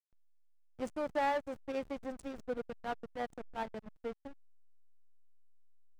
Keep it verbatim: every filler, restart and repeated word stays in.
It still says the space agency is going to conduct a test supply demonstration.